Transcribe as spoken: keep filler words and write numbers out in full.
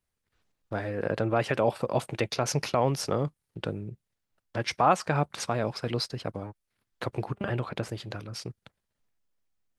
Weil äh, dann war ich halt auch oft mit den Klassenclowns, ne? Und dann halt Spaß gehabt, das war ja auch sehr lustig, aber ich glaube, einen guten Eindruck hat das nicht hinterlassen.